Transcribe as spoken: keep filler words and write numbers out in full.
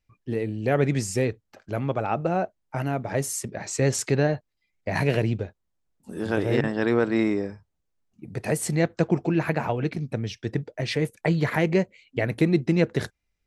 اللعبه دي بالذات لما بلعبها انا بحس باحساس كده، يعني حاجه غريبه. انت غ... فاهم؟ يعني غريبة ليه؟ بتحس ان هي بتاكل كل حاجه حواليك، انت مش بتبقى شايف اي حاجه، يعني كأن الدنيا بتختفي